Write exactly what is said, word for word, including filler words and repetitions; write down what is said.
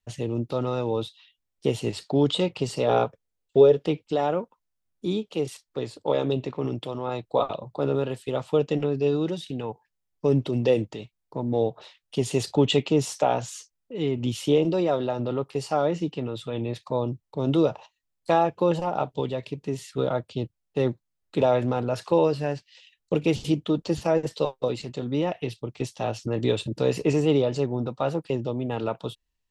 hacer un tono de voz que se escuche, que sea fuerte y claro y que es, pues, obviamente con un tono adecuado. Cuando me refiero a fuerte no es de duro, sino contundente, como que se escuche que estás eh, diciendo y hablando lo que sabes y que no suenes con, con duda. Cada cosa apoya a que te, su- a que te grabes más las cosas, porque si tú te sabes todo y se te olvida es porque estás nervioso. Entonces, ese sería el segundo paso, que es dominar la postura.